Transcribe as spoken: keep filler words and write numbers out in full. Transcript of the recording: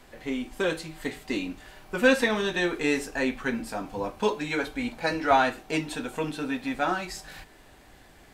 P thirty fifteen. The first thing I'm going to do is a print sample. I've put the U S B pen drive into the front of the device.